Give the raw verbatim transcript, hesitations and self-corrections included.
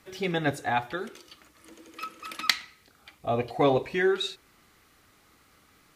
fifteen minutes after, uh, the coil appears.